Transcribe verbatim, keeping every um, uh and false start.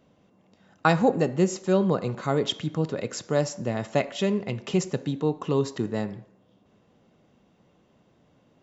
I hope that this film will encourage people to express their affection and kiss the people close to them